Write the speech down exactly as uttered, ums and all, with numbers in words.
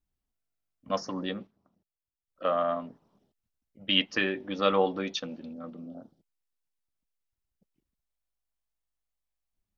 nasıl diyeyim, e, beat'i güzel olduğu için dinliyordum yani.